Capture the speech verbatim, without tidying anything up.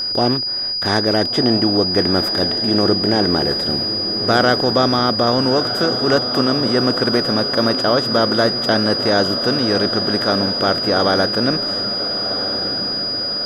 ቋም ከሀገራችን እንዲወገድ መፍቀድ ይኖርብናል ማለት ነው። ባራክ ኦባማ በአሁኑ ወቅት ሁለቱንም የምክር ቤት መቀመጫዎች በአብላጫነት የያዙትን የሪፐብሊካኑን ፓርቲ አባላትንም